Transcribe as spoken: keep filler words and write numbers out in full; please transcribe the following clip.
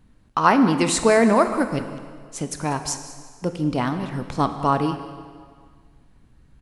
I'm neither square nor crooked, said Scraps, looking down at her plump body.